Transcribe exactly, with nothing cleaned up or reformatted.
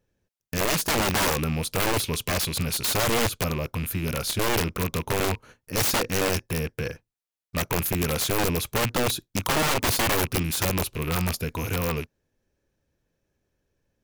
En este video le mostramos los pasos necesarios para la configuración del protocolo S M T P, la configuración de los puertos y cómo empezar a utilizar los programas de correo electrónico.